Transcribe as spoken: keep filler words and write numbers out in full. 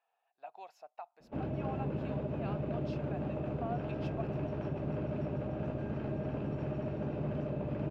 La corsa a tappe spagnola che ogni anno ci prende per mano e ci porta